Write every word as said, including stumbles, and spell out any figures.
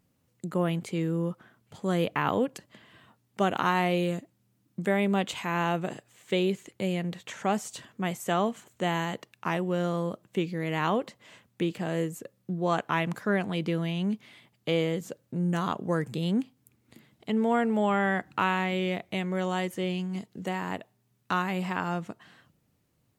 going to play out, but I very much have faith and trust myself that I will figure it out, because what I'm currently doing is not working. And more and more, I am realizing that I have